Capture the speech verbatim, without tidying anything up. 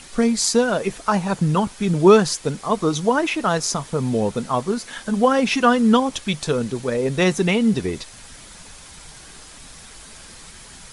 Pray, sir, if I have not been worse than others, why should I suffer more than others, and why should I not be turned away, and there's an end of it?